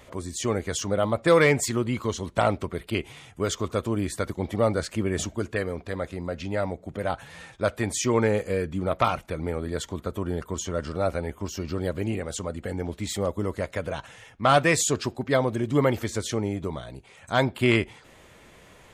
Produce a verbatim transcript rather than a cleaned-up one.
Posizione che assumerà Matteo Renzi, lo dico soltanto perché voi ascoltatori state continuando a scrivere su quel tema, è un tema che immaginiamo occuperà l'attenzione eh, di una parte almeno degli ascoltatori nel corso della giornata, nel corso dei giorni a venire, ma insomma dipende moltissimo da quello che accadrà. Ma adesso ci occupiamo delle due manifestazioni di domani, anche